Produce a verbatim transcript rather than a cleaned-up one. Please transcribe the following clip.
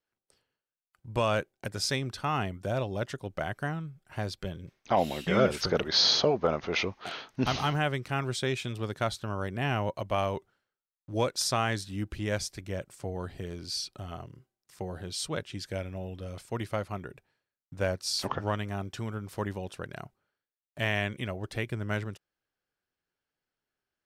But at the same time, that electrical background has been oh my god, it's got to be so beneficial. I'm, I'm having conversations with a customer right now about what size U P S to get for his um, for his switch. He's got an old uh, forty-five hundred that's okay. running on two hundred forty volts right now, and you know we're taking the measurements.